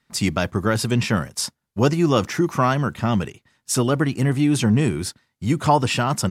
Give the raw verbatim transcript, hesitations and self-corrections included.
To you by Progressive Insurance. Whether you love true crime or comedy, celebrity interviews or news, you call the shots on